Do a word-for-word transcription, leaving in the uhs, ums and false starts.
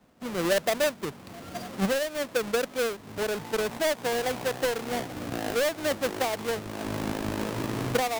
inmediatamente. Y deben entender que por el proceso de la hipotermia es necesario trabajar